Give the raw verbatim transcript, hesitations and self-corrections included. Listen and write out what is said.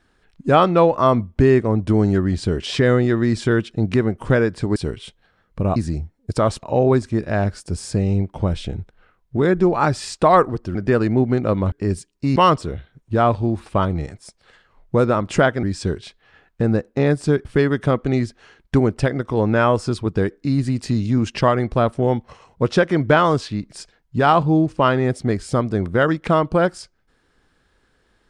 Y'all know I'm big on doing your research, sharing your research, and giving credit to research. But it's easy. It's I always get asked the same question. Where do I start with the daily movement of my is sponsor, Yahoo Finance? Whether I'm tracking research and the answer, favorite companies doing technical analysis with their easy-to-use charting platform, or checking balance sheets, Yahoo Finance makes something very complex